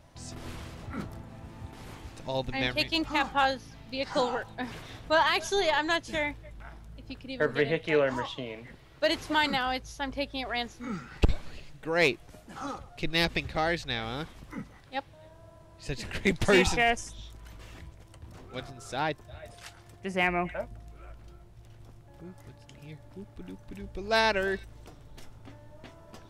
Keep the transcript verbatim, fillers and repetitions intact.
All the I'm memories. taking Kappa's vehicle. Well, actually, I'm not sure if you could even. Her vehicular it. machine. But it's mine now. It's I'm taking it ransom. Great. Kidnapping cars now, huh? Yep. You're such a great person. Yes. What's inside? Just ammo. Huh? Ooh, what's in here? Oop-a-doop-a-doop-a ladder.